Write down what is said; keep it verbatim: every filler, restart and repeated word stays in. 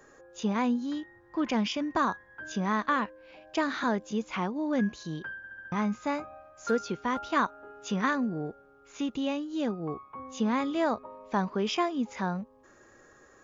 请按一故障申报，请按二账号及财务问题，请按三索取发票，请按五 C D N 业务，请按六返回上一层。